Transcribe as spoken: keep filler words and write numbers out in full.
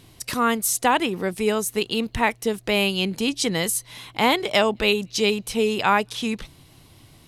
kind study reveals the impact of being Indigenous and L G B T I Q